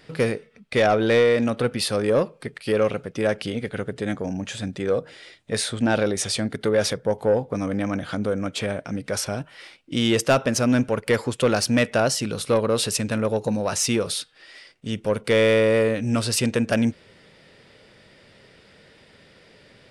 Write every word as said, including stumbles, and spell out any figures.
Que, que hablé en otro episodio, que quiero repetir aquí, que creo que tiene como mucho sentido. Es una realización que tuve hace poco cuando venía manejando de noche a, a mi casa y estaba pensando en por qué justo las metas y los logros se sienten luego como vacíos y por qué no se sienten tan importantes